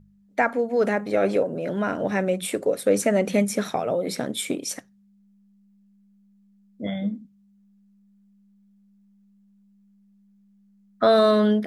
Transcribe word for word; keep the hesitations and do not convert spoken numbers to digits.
大瀑布它比较有名嘛，我还没去过，所以现在天气好了，我就想去一下。嗯。嗯，